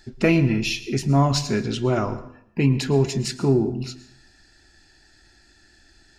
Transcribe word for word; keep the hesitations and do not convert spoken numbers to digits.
Danish is mastered as well, being taught in schools.